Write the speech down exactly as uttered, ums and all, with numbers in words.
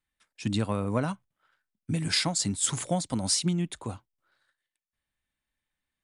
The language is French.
Je veux dire, euh, voilà. Mais le chant, c'est une souffrance pendant six minutes, quoi.